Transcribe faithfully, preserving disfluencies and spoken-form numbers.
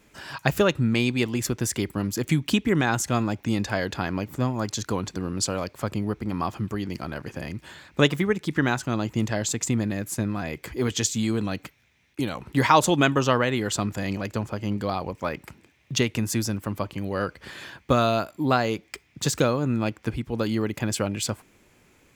I feel like maybe at least with escape rooms, if you keep your mask on like the entire time, like don't like just go into the room and start like fucking ripping them off and breathing on everything. But like if you were to keep your mask on like the entire sixty minutes and like it was just you and like, you know, your household members already or something, like don't fucking go out with like Jake and Susan from fucking work. But like just go and like the people that you already kind of surround yourself